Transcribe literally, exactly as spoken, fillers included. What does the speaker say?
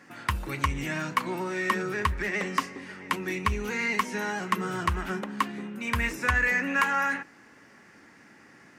Kwa ajili yako wewe penzi umeniweza mama, nimesarenda.